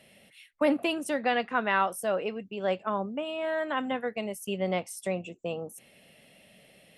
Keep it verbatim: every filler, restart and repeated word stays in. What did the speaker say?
when things are going to come out. So it would be like, oh man, I'm never going to see the next Stranger Things.